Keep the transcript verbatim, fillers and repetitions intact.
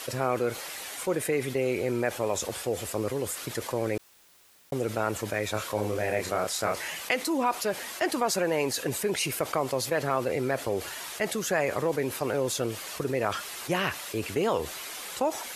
wethouder voor de V V D in Meppel als opvolger van de Rolf Pieter Koning andere baan voorbij zag komen bij Rijkswaterstaat. En toen hapte, en toen was er ineens een functie vakant als wethouder in Meppel. En toen zei Robin van Ulsen, goedemiddag, ja, ik wil. Toch?